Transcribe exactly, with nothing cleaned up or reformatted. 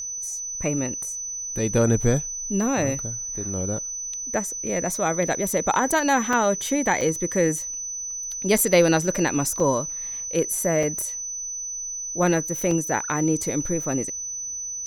payments. They don't appear? No. Okay, didn't know that. That's yeah, that's what I read up yesterday. But I don't know how true that is, because yesterday when I was looking at my score, it said one of the things that I need to improve on is